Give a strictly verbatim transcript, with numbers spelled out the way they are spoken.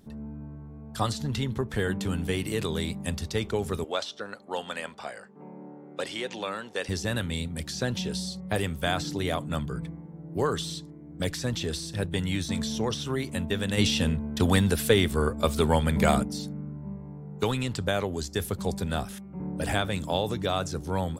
Constantine prepared to invade Italy and to take over the Western Roman Empire. But he had learned that his enemy, Maxentius, had him vastly outnumbered. Worse, Maxentius had been using sorcery and divination to win the favor of the Roman gods. Going into battle was difficult enough, but having all the gods of Rome